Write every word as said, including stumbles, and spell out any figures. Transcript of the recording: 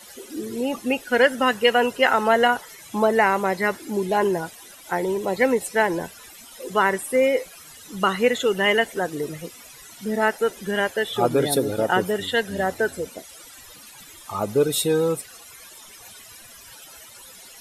मी मी खरंच भाग्यवान की आम्हाला मला माझ्या मुलांना आणि माझ्या मिस्टरांना वारसे बाहेर शोधायलाच लागले नाही. घरातच घरातच आदर्श घरात आदर्श घरातच होता. आदर्श